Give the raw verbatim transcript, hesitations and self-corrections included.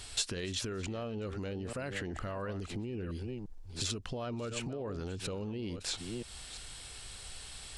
stage, there is not enough manufacturing power in the community to supply much more than its own needs.